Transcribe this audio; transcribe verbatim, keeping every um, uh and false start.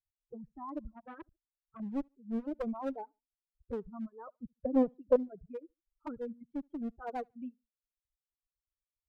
ओसाड भागात आम्ही पूर्ण गमावला तेव्हा मला उत्तर मिशिगनमध्ये हरवण्याची चिंता वाटली.